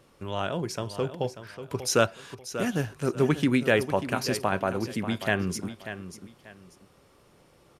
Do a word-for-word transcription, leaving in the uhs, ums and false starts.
Like, oh, we sound so poor. But uh, yeah, the, the, the Wiki Weekdays podcast is inspired by the Wiki Weekends.